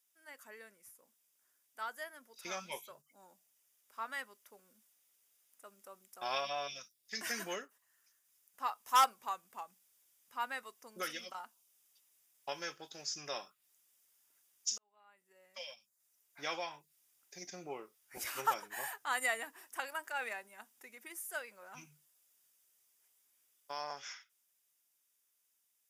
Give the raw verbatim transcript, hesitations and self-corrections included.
네, 관련이 있어. 낮에는 보통 안 써. 어. 밤에 보통 점점점. 아, 탱탱볼? 바, 밤, 밤, 밤. 밤에 보통 그러니까 쓴다. 야, 밤에 보통 쓴다. 너가 이제 야광, 탱탱볼 뭐 그런 거 아닌가? 아니 아니야. 장난감이 아니야. 되게 필수적인 거야. 음. 아,